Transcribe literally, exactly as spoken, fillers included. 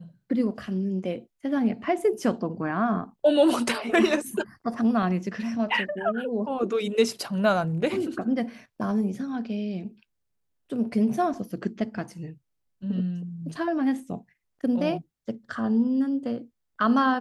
그리고 갔는데 세상에 팔 센티미터였던 거야. 어머머, 다 열렸어. 나 장난 아니지. 그래가지고 어, 너 인내심 장난 아닌데? 그러니까 근데 나는 이상하게 좀 괜찮았었어. 그때까지는 음, 참을만 했어. 근데 어, 이제 갔는데 아마